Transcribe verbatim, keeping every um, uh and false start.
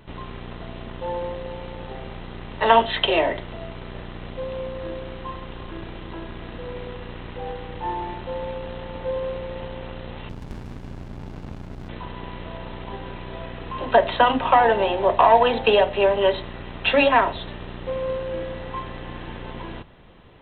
And I'm scared. But some part of me will always be up here in this treehouse.